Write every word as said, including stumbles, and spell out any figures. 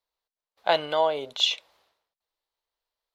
a noite